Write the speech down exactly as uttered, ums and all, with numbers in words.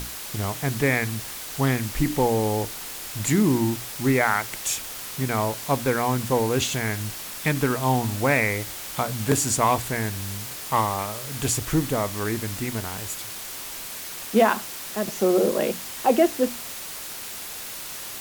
you know, and then when people do react, you know, of their own volition in their own way, uh, this is often uh, disapproved of or even demonized. Yeah, absolutely. I guess the